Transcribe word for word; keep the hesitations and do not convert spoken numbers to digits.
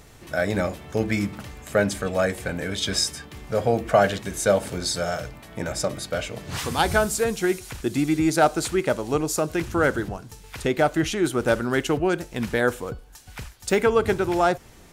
Uh, you know, we'll be friends for life, and it was just, the whole project itself was, uh, you know, something special. From Icons to Intrigue, the D V Ds out this week have a little something for everyone. Take off your shoes with Evan Rachel Wood in Barefoot. Take a look into the life